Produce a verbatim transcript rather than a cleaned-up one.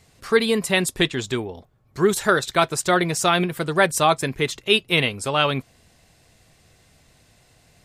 Pretty intense pitcher's duel. Bruce Hurst got the starting assignment for the Red Sox and pitched eight innings, allowing